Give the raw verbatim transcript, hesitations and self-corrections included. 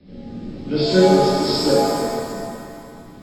The service is slave.